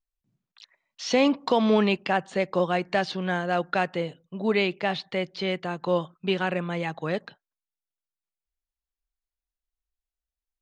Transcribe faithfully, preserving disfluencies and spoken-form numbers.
Zein komunikatzeko gaitasuna daukate gure ikastetxeetako bigarren mailakoek?